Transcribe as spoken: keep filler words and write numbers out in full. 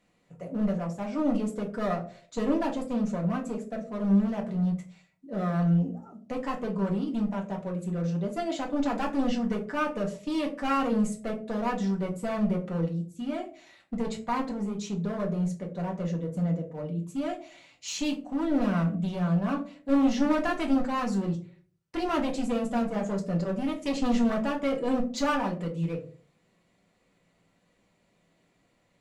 Unde vreau să ajung este că, cerând aceste informații, Expert Forum nu le-a primit um, pe categorii din partea polițiilor județene și atunci a dat în judecată fiecare inspectorat județean de poliție, deci patruzeci și două de inspectorate județene de poliție și culmea, Diana, în jumătate din cazuri, prima decizie a instanței a fost într-o direcție și în jumătate în cealaltă direcție.